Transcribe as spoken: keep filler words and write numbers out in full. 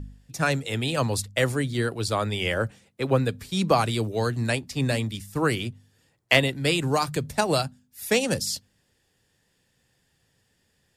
Time Emmy almost every year it was on the air. It won the Peabody Award in nineteen ninety-three, and it made rockapella famous.